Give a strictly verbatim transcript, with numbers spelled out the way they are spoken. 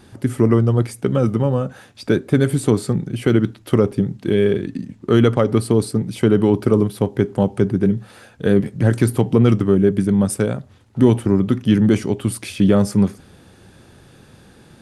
Aktif rol oynamak istemezdim ama işte teneffüs olsun, şöyle bir tur atayım. Ee, öğle paydası olsun, şöyle bir oturalım, sohbet muhabbet edelim. Ee, herkes toplanırdı böyle bizim masaya. Bir otururduk, yirmi beş otuz kişi yan sınıf.